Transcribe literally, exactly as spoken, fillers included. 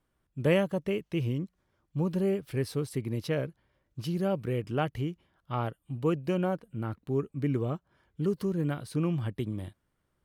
ᱫᱟᱭᱟ ᱠᱟᱛᱮ ᱛᱤᱦᱤᱧ ᱢᱩᱫᱽᱨᱮ ᱯᱷᱨᱮᱥᱳ ᱥᱤᱜᱱᱮᱪᱟᱨ ᱡᱤᱨᱟ ᱵᱨᱮᱰ ᱞᱟᱹᱴᱷᱤ ᱟᱨ ᱵᱚᱭᱫᱚᱱᱟᱛᱷ ᱱᱟᱜᱯᱩᱨ ᱵᱤᱞᱣᱭᱟ ᱞᱩᱛᱩᱨ ᱨᱮᱱᱟᱜ ᱥᱩᱱᱩᱢ ᱦᱟᱹᱴᱤᱧ ᱢᱮ ᱾